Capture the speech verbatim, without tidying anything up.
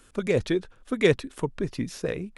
Forget it, forget it, for pity's sake.